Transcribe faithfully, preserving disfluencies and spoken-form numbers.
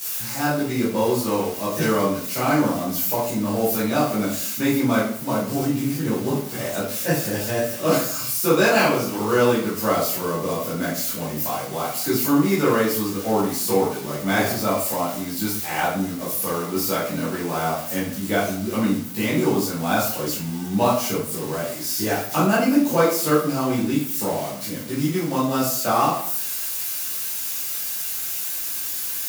had to be a bozo up there on the Chirons fucking the whole thing up and making my, my boy Deidre look bad. So then I was really depressed for about the next twenty-five laps. Because for me, the race was already sorted. Like, Max was out front. He was just adding a third of a second every lap. And you got, I mean, Daniel was in last place much of the race. Yeah. I'm not even quite certain how he leapfrogged him. Did he do one less stop?